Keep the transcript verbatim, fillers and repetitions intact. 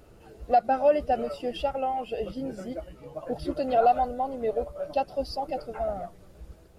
La parole est à Monsieur Charles-Ange Ginesy, pour soutenir l'amendement numéro quatre cent quatre-vingt-un.